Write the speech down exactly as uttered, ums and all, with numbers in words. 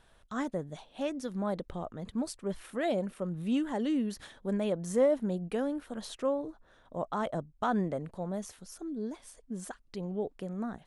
Either the heads of my department must refrain from view-halloos when they observe me going for a stroll, or I abandon commerce for some less exacting walk in life.